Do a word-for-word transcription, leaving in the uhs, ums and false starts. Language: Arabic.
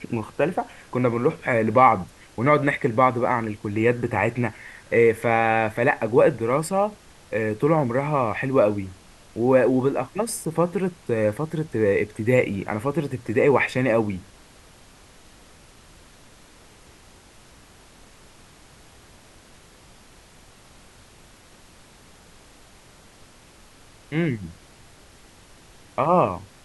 مختلفه، كنا بنروح آه، لبعض ونقعد نحكي لبعض بقى عن الكليات بتاعتنا. آه، ف... فلا اجواء الدراسه آه، طول عمرها حلوه قوي. و- وبالاخص فتره آه، فتره آه، ابتدائي، انا فتره ابتدائي وحشاني قوي. امم. اه.